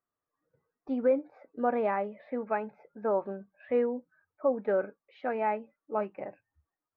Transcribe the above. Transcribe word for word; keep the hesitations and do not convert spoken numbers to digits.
Duwynt, moreau, rhywfaint, ddwfn, rhyw, powdwr, sioeau, Loegr.